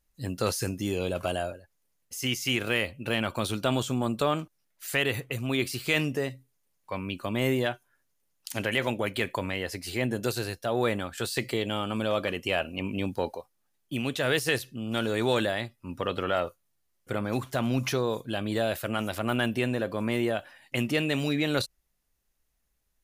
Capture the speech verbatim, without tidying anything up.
en todo sentido de la palabra. Sí, sí, re, re, nos consultamos un montón. Fer es, es muy exigente con mi comedia. En realidad con cualquier comedia es exigente, entonces está bueno. Yo sé que no, no me lo va a caretear, ni, ni un poco. Y muchas veces no le doy bola, ¿eh? Por otro lado. Pero me gusta mucho la mirada de Fernanda. Fernanda entiende la comedia, entiende muy bien los